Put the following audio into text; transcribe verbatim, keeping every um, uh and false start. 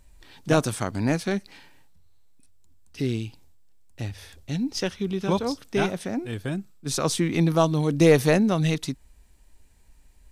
Data Fiber Network. D F N, zeggen jullie dat Klopt, ook? D F N? Ja, D F N. Dus als u in de wandeling hoort D F N, dan heeft u